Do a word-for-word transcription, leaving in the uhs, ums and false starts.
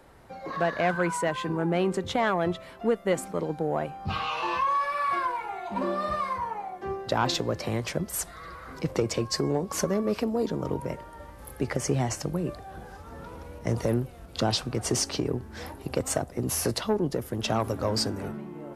But every session remains a challenge with this little boy. Joshua tantrums if they take too long, so they make him wait a little bit because he has to wait. And then Joshua gets his cue. He gets up, and it's a total different child that goes in there.